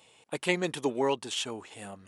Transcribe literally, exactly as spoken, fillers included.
I came into the world to show him